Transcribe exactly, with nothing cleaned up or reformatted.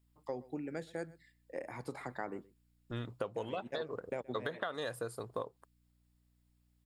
وكل مشهد آه، هتضحك عليه. مم. طب والله يعني لو حلو، لو طب بيحكي عن ايه اساسا؟ طب